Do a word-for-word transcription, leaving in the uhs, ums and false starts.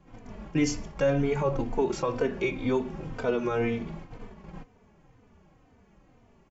Please tell me how to cook Salted Egg Yolk Calamari.